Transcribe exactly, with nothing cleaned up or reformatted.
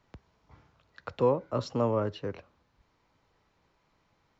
кто основатель